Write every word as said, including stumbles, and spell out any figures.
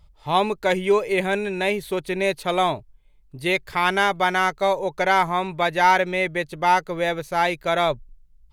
हम कहियो एहन नहि सोचने छलहुँ, जे खाना बना कऽ ओकरा हम बजारमे बेचबाक व्यवसाय करब।